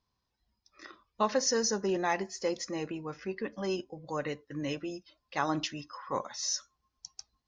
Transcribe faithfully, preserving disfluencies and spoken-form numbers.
Officers of the United States Navy were frequently awarded the Navy Gallantry Cross.